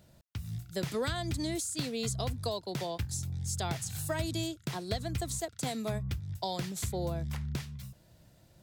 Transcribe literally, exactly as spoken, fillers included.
The brand new series of Gogglebox starts Friday, eleventh of September on four.